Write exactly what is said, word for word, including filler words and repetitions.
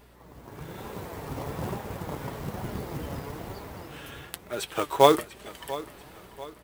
As per quote.